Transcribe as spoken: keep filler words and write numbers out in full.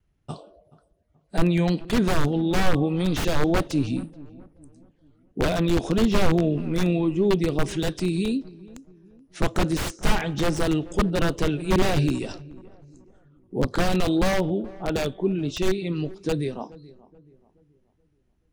أن ينقذه الله من شهوته وأن يخرجه من وجود غفلته فقد استعجز القدرة الإلهية، وكان الله على كل شيء مقتدرا.